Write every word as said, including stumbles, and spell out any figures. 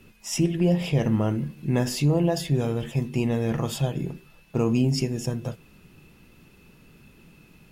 Silvia Hermann nació en la ciudad argentina de Rosario, provincia de Santa Fe.